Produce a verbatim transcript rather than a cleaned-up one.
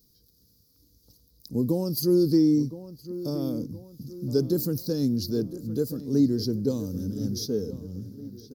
We're going through the going through uh, the, the different things that different leaders have done and, and said.